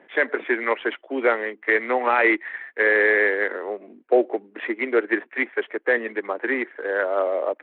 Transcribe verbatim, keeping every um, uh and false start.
sempre se nos escudan en que non hai eh, un pouco seguindo as directrices que teñen de Madrid eh, a, a